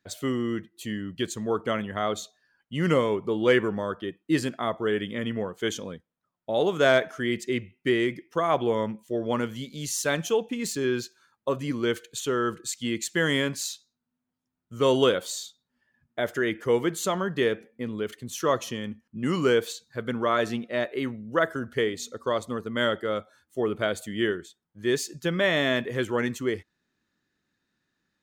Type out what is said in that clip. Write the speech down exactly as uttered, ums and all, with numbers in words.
food to get some work done in your house, you know the labor market isn't operating any more efficiently. All of that creates a big problem for one of the essential pieces of the lift-served ski experience, the lifts. After a COVID summer dip in lift construction, new lifts have been rising at a record pace across North America for the past two years. This demand has run into a